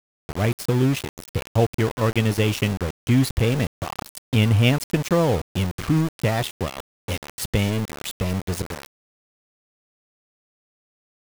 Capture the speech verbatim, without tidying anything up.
right solutions to help your organization reduce payment costs, enhance control, improve cash flow, and expand your spend visibility.